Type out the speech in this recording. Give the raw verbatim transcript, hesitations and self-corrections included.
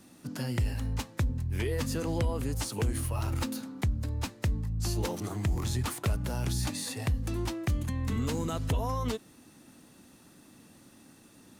Тає, ветер ловит свой фарт, словно мурзик в катарсисе. Ну на тон